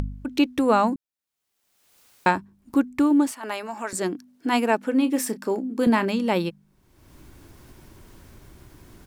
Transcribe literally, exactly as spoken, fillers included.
कुटिट्टुआव गुट्टू मोसानाय महरजों नायग्राफोरनि गोसोखौ बोनानै लायो।